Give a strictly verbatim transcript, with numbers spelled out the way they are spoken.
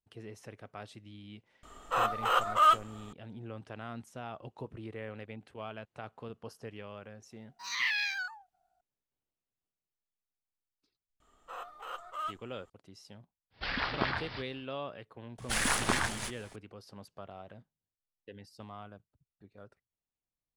che essere capaci di prendere informazioni in lontananza o coprire un eventuale attacco posteriore, sì. Sì, quello è fortissimo. Però anche quello è comunque un visibile da cui ti possono sparare. Ti è messo male, più che altro.